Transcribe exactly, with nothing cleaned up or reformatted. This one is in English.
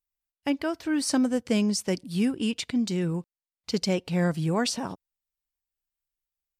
and go through some of the things that you each can do to take care of yourself.